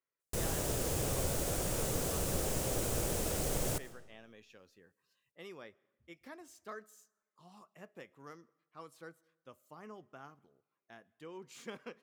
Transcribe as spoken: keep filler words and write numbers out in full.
Favorite anime shows here. Anyway, it kind of starts all epic. Remember how it starts? The final battle at Dojo